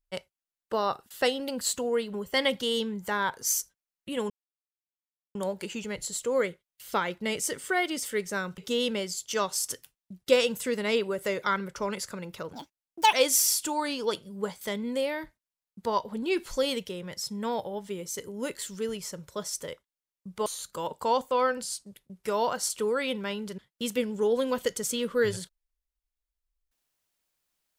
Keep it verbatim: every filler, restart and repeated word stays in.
it, but finding story within a game that's, you know, not get huge amounts of story. Five Nights at Freddy's, for example. The game is just getting through the night without animatronics coming and killing them. There is story, like, within there, but when you play the game, it's not obvious. It looks really simplistic. But Scott Cawthorn's got a story in mind, and he's been rolling with it to see where his